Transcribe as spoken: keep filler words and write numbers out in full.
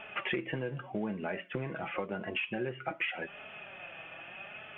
auftretenden hohen Leistungen erfordern ein schnelles Abschalten.